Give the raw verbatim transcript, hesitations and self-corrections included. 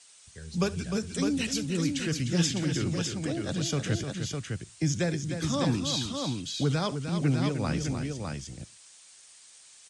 But but the thing that's really trippy, yes, we do. But the thing that is so trippy, so trippy, is that it becomes without even realizing it.